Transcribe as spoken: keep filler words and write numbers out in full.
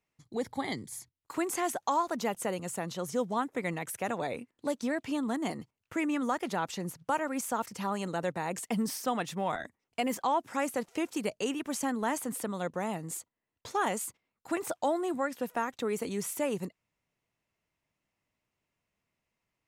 with Quince. Quince has all the jet-setting essentials you'll want for your next getaway, like European linen, premium luggage options, buttery soft Italian leather bags, and so much more. And is all priced at fifty to eighty percent less than similar brands. Plus, Quince only works with factories that use safe and